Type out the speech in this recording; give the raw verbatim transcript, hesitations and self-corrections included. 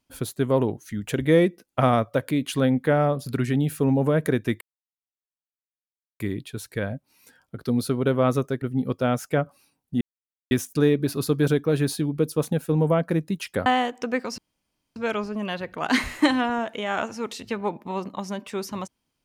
festivalu FutureGate a taky členka Sdružení filmové kritiky české. A k tomu se bude vázat tak první otázka, jestli bys o sobě řekla, že jsi vůbec vlastně filmová kritička. Ne, to bych o sobě rozhodně neřekla. Já se určitě označuji sama